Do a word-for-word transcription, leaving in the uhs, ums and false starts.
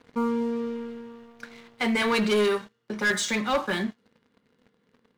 And then we do the third string open,